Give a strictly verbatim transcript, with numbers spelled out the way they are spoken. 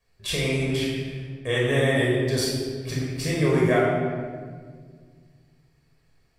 change, and then it just continually got